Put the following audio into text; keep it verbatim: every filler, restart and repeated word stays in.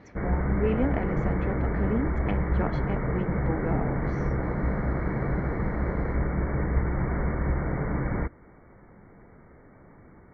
from William Alexander Maclean and George Edwin Burroughs.